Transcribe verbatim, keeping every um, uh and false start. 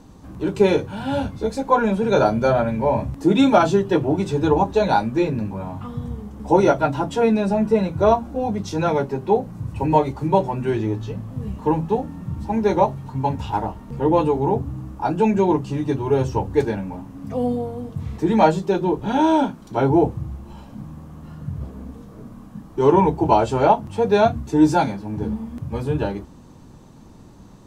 이렇게 쌕쌕거리는 소리가 난다라는 건 들이마실 때 목이 제대로 확장이 안 돼 있는 거야. 아. 거의 약간 닫혀 있는 상태니까 호흡이 지나갈 때 또 점막이 금방 건조해지겠지? 네. 그럼 또 상대가 금방 닳아. 결과적으로 안정적으로 길게 노래할 수 없게 되는 거야. 오. 들이마실 때도 말고 열어놓고 마셔야 최대한 덜 상해, 성대가. 음. 뭔 소리인지 알겠지?